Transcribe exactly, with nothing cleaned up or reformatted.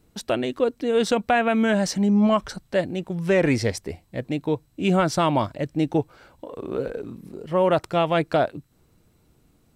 Niin kuin, että jos on päivän myöhässä, niin maksatte niin kuin verisesti. Että niin kuin ihan sama. Että niin kuin roudatkaa vaikka